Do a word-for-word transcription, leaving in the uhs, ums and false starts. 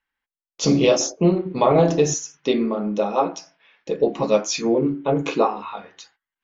Zum Ersten mangelt es dem Mandat der Operation an Klarheit.